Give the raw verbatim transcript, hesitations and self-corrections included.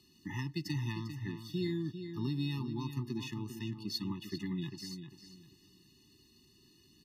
We're happy to have her here. Olivia, welcome to the show. Thank you so much for joining us.